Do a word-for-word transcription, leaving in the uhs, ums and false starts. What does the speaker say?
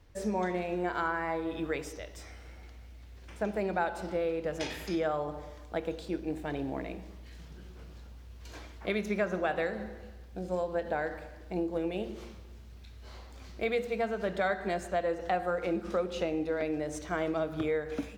This morning I erased it. Something about today doesn't feel like a cute and funny morning. Maybe it's because the weather is a little bit dark and gloomy. Maybe it's because of the darkness that is ever encroaching during this time of year.